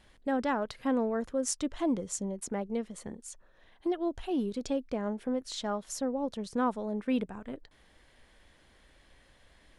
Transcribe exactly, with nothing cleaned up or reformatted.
No doubt Kenilworth was stupendous in its magnificence, and it will pay you to take down from its shelf Sir Walter's novel and read about it.